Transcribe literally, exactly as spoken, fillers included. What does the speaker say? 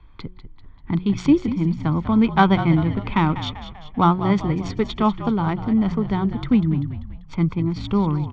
and he seated himself on the other end of the couch, while Leslie switched off the light and nestled down between them, scenting a story.